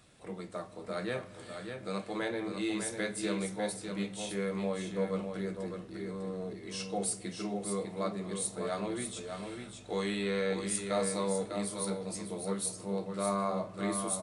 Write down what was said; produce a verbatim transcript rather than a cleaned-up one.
kruga i tako dalje. Da napomenem i specijalni gost bit će moj dobar prijatelj i školski drug Vladimir Stojanović, koji je iskazao izuzetno zadovoljstvo da prisustvuje